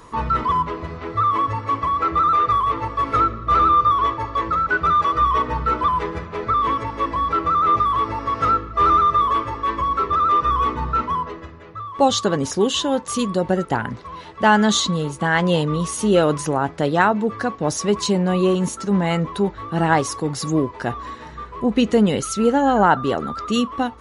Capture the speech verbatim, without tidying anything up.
Poštovani slušaoci, dobar dan. Današnje izdanje emisije Od Zlata jabuka posvećeno je instrumentu rajskog zvuka. U pitanju je svirala labijalnog tipa